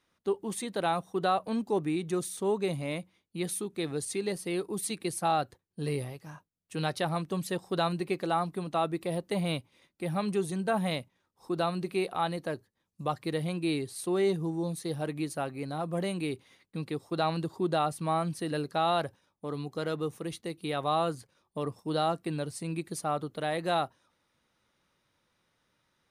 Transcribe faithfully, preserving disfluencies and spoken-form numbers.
تو اسی طرح خدا ان کو بھی جو سو گئے ہیں یسوع کے وسیلے سے اسی کے ساتھ لے آئے گا۔ چنانچہ ہم تم سے خداوند کے کلام کے مطابق کہتے ہیں کہ ہم جو زندہ ہیں خداوند کے آنے تک باقی رہیں گے، سوئے ہوئوں سے ہرگز آگے نہ بڑھیں گے، کیونکہ خداوند خود آسمان سے للکار اور مقرب فرشتے کی آواز اور خدا کے نرسنگی کے ساتھ اترائے گا،